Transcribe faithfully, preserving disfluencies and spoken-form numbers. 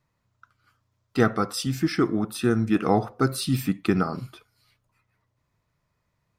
Der Pazifische Ozean wird auch Pazifik genannt.